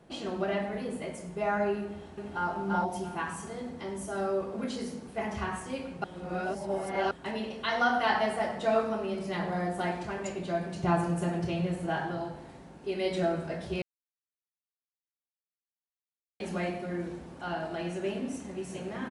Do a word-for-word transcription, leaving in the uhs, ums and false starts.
or whatever it is. It's very uh, multifaceted, and so, which is fantastic. But I mean, I love that there's that joke on the internet where it's like trying to make a joke in two thousand seventeen is that little image of a kid his way through uh, laser beams. Have you seen that?